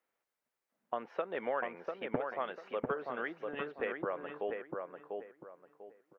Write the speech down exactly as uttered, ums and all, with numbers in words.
On Sunday mornings, on Sunday he puts mornings, on his slippers on and reads the newspaper on the cold. On the cold. On the cold.